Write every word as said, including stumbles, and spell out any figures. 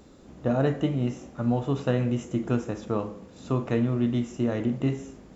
the other thing is I'm also selling these stickers as well so can you really say I did this